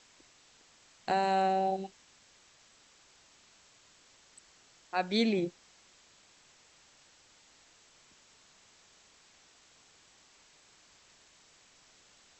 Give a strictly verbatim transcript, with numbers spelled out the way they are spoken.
a, a Billy.